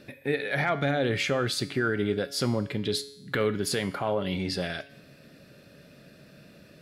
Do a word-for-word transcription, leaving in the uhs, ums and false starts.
How bad is Shar's security that someone can just go to the same colony he's at?